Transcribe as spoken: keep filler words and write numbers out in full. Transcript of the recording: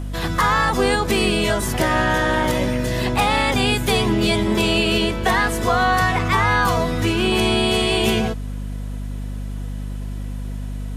I will be your sky. Anything you need, that's what I'll be.